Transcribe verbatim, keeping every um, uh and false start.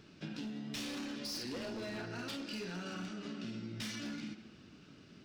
Вселенная океан.